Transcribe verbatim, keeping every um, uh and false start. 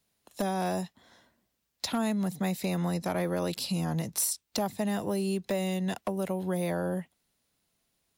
the time with my family that I really can. It's definitely been a little rare